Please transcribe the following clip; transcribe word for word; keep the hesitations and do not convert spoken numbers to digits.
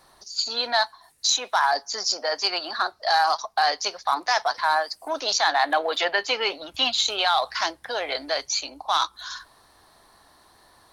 期呢，去把自己的这个银行呃呃这个房贷把它固定下来呢？我觉得这个一定是要看个人的情况。